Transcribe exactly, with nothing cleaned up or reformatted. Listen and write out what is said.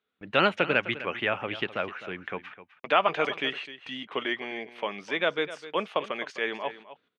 Donnerstag oder Mittwoch, ja, habe ich jetzt auch so im Kopf. Und da waren tatsächlich die Kollegen von Segabits und vom Sonic Stadium auch